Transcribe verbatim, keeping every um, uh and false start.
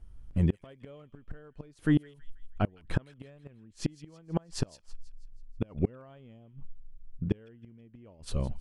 And if I go and prepare a place for you, I will come again and receive you unto myself, that where I am, there you may be also.